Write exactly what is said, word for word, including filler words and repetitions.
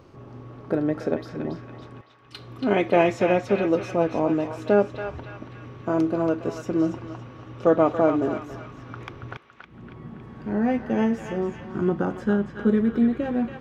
I'm gonna mix it up some more. Alright guys, so that's what it looks like all mixed up. I'm gonna let this simmer for about five minutes. Alright guys, so I'm about to put everything together.